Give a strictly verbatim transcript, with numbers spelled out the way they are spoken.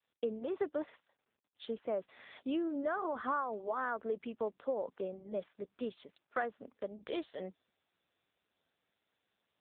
"Elizabeth," she says, "you know how wildly people talk in Miss Letitia's present condition."